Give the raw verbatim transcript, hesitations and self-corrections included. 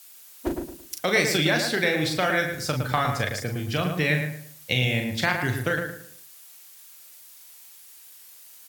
Okay, so yesterday we started some context and we jumped in in chapter thirty.